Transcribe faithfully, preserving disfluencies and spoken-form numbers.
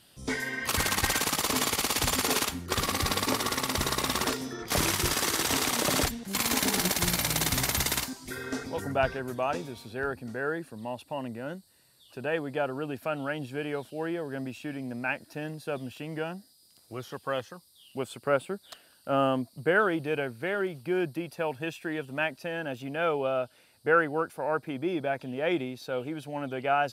Welcome back, everybody. This is Eric and Barry from Moss Pawn and Gun. Today we got a really fun range video for you. We're going to be shooting the Mac ten submachine gun. With suppressor. With suppressor. Um, Barry did a very good detailed history of the Mac ten. As you know, uh, Barry worked for R P B back in the eighties, so he was one of the guys